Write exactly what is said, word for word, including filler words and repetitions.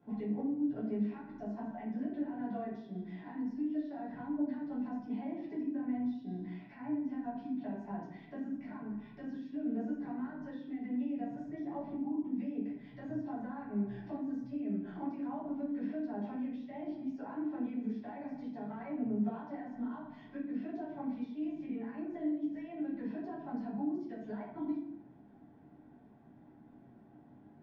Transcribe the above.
Auf den Unmut und den Fakt, dass fast ein Drittel aller Deutschen eine psychische Erkrankung hat und fast die Hälfte dieser Menschen keinen Therapieplatz hat. Das ist krank, das ist schlimm, das ist dramatisch mehr denn je, das ist nicht auf einem guten Weg, das ist Versagen vom System. Und die Raupe wird gefüttert von jedem stell dich nicht so an, von jedem du steigerst dich da rein und nun warte erst mal ab, wird gefüttert von Klischees, die den Einzelnen nicht sehen, wird gefüttert von Tabus, die das Leid noch nicht